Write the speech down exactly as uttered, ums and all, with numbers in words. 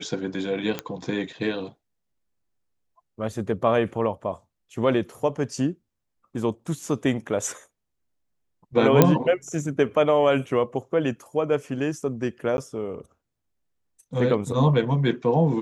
Je savais déjà lire, compter, écrire. Ouais, c'était pareil pour leur part. Tu vois, les trois petits, ils ont tous sauté une classe. On Bah leur a dit, moi, même si c'était pas normal, tu vois, pourquoi les trois d'affilée sautent des classes, euh, c'est ouais, comme ça. non, mais moi, mes parents,